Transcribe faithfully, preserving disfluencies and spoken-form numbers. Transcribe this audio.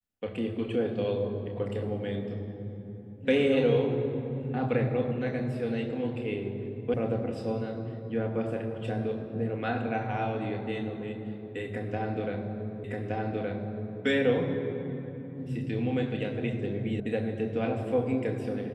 porque yo escucho de todo en cualquier momento. Pero, ah, por ejemplo, una canción ahí como que para otra persona, yo la puedo estar escuchando de lo más relajado, divirtiéndome, eh, cantándola, cantándola. Pero si estoy en un momento ya triste de mi vida, literalmente todas las fucking canciones